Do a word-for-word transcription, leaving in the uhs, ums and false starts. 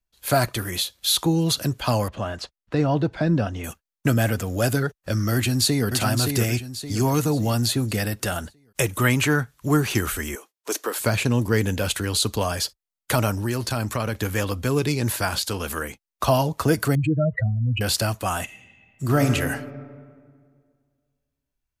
Factories, schools, and power plants, they all depend on you. No matter the weather, emergency, or time of day, you're the ones who get it done. At Grainger, we're here for you with professional-grade industrial supplies. Count on real-time product availability and fast delivery. Call, click Grainger dot com, or just stop by. Grainger,